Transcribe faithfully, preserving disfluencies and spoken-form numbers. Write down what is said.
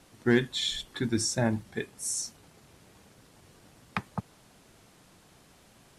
Bridge to the sand pits.